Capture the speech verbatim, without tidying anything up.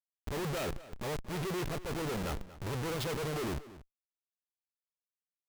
খবরদার আমার স্ত্রীকে নিয়ে ঠাট্টা করবেন না, ভদ্র ভাষায় কথা বলুন।